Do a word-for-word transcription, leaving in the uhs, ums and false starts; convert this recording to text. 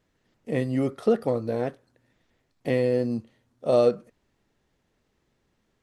and you would click on that, and uh,